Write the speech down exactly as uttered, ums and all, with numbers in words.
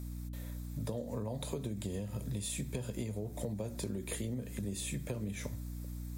Dans l'entre-deux-guerres, les super-héros combattent le crime et les super-méchants.